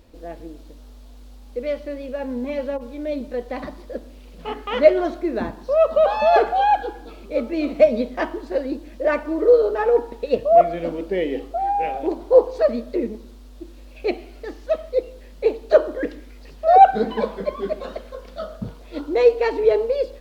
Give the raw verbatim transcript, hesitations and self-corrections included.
la risa. Trebuie să rivanesa o prima impătată dello scuvazzo. E poi veniamo la curruta una loppetta. In una bottiglia. Usa di tu. E tu. Nei caso abbiamo visto